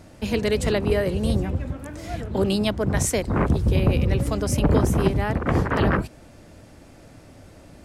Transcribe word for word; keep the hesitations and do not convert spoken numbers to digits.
Es el derecho a la vida del niño o niña por nacer y que en el fondo sin considerar a la mujer.